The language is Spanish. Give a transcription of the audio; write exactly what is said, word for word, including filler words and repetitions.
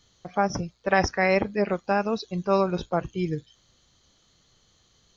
Fase, tras caer derrotados en todos los partidos.